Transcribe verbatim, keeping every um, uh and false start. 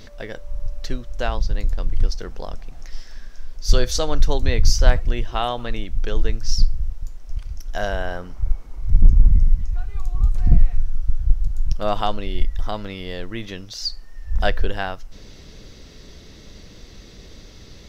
I got two thousand income because they're blocking. So if someone told me exactly how many buildings um uh, how many how many uh, regions I could have,